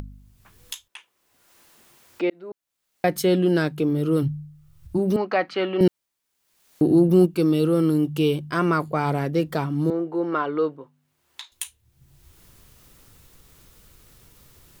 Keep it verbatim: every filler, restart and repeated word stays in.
Kedu ugwu kacha elu na Cameroon? Ugwu kacha elu na Cameroon bụ ugwu Cameroon nke a makwaara dịka Mongo Malobo.